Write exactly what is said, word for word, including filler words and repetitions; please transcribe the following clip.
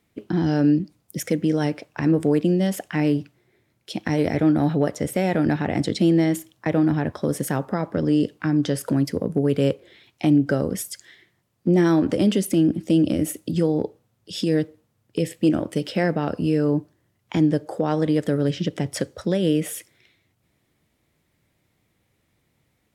Um, this could be like, I'm avoiding this. I can't, I, I don't know what to say. I don't know how to entertain this. I don't know how to close this out properly. I'm just going to avoid it and ghost. Now, the interesting thing is you'll hear if, you know, they care about you and the quality of the relationship that took place,